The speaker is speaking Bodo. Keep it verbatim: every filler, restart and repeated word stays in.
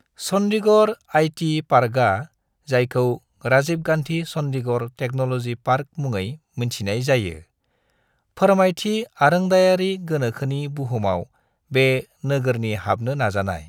चन्डीगढ़ आईटी पार्कआ, जायखौ राजीव गान्धी चन्डीगढ़ टेक्न'लजी पार्क मुङै मिन्थिनाय जायो, फोरमायथि आरोंदायारि गोनोखोनि बुहुमाव बे नोगोरनि हाबनो नाजानाय।